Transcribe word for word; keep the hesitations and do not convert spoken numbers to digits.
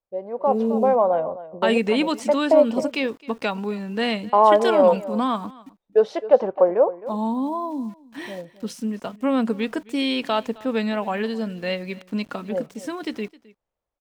메뉴가 정말 오. 많아요. 아 너무 이게 네이버 많이 지도에서는 다섯 개 개밖에 안 보이는데 아, 실제로는 아니에요. 많구나. 몇십 개 될걸요? 아. 네. 좋습니다. 그러면 그 밀크티가 대표 메뉴라고 알려주셨는데 여기 보니까 밀크티 네. 스무디도 있고